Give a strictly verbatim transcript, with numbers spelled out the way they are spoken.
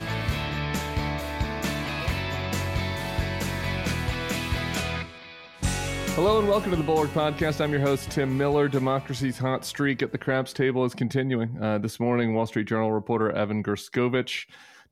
Hello and welcome to the Bulwark Podcast. I'm your host, Tim Miller. Democracy's hot streak at the craps table is continuing. Uh, this morning, Wall Street Journal reporter Evan Gershkovich